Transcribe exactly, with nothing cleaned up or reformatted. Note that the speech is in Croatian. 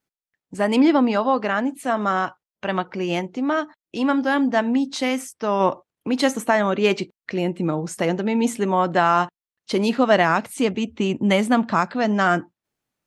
Zanimljivo mi je ovo o granicama prema klijentima. Imam dojam da mi često, mi često stavljamo riječi klijentima u usta i onda mi mislimo da će njihove reakcije biti ne znam kakve na